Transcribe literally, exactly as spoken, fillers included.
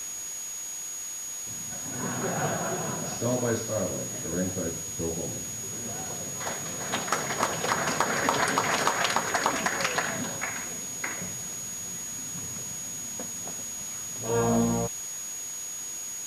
Stall by Starlight, arranged by Bill Holman.